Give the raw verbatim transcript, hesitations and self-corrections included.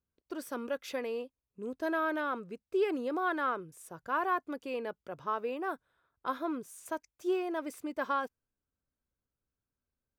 शत्रुसंरक्षणे नूतनानां वित्तीयनियमानां सकारात्मकेन प्रभावेण अहं सत्येन विस्मितः अस्मि।